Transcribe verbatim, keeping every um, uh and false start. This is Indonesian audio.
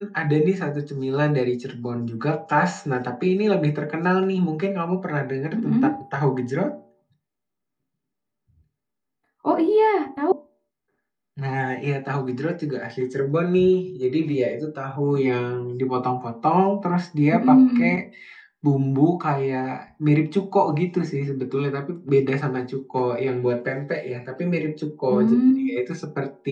Ada nih satu cemilan dari Cirebon juga khas, nah tapi ini lebih terkenal nih. Mungkin kamu pernah dengar tentang Mm-mm. tahu gejrot? Oh iya, tahu. Nah, iya tahu gejrot juga asli Cirebon nih. Jadi dia itu tahu yang dipotong-potong, terus dia pakai Mm-mm. bumbu kayak mirip cuko gitu sih sebetulnya, tapi beda sama cuko yang buat pempek ya, tapi mirip cuko. Jadi dia Mm. itu seperti